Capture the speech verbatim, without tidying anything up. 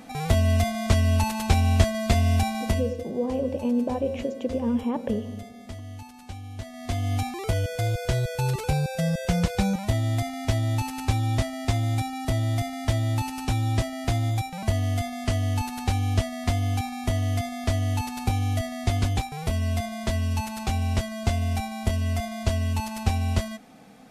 Because why would anybody choose to be unhappy?